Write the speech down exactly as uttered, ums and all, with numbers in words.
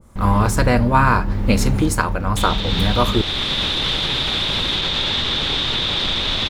อ๋อ แสดงว่า อย่างเช่น พี่สาวกับน้องสาวผมเนี่ย ก็คือ